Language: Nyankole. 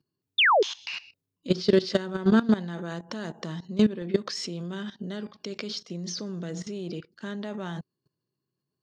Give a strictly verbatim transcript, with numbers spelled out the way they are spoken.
Ekiro kya bamaama na bataata n'ebiro by'okusiima nari kuteeka ekitiinisa omu bazaire kandi abantu